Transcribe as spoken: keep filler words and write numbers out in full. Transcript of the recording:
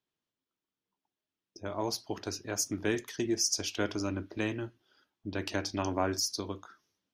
Der Ausbruch des Ersten Weltkrieges zerstörte seine Pläne und er kehrte nach Valls zurück.